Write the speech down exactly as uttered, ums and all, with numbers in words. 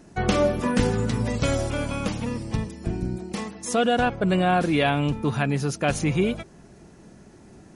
Saudara pendengar yang Tuhan Yesus kasihi,